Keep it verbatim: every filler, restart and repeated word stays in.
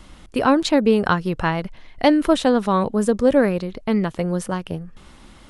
The armchair being occupied, M. Fauchelevent was obliterated and nothing was lacking.